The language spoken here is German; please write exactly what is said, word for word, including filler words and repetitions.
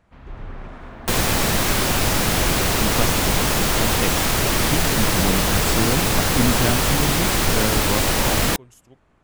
Kommunikation intern zumindest, äh, dort auch Konstrukt